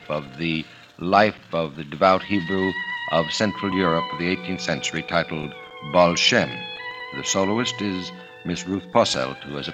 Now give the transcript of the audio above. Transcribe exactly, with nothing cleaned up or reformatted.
of the life of the devout Hebrew of Central Europe of the eighteenth century titled Baal Shem. The soloist is Miss Ruth Posselt, who has